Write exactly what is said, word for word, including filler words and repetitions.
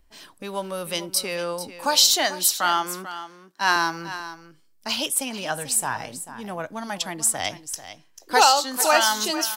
we will move, we will into, move into questions, questions from, from um, um, I hate saying I the, other, the side. other side. You know, what What am I trying to say? Trying to say? Questions, well, questions from,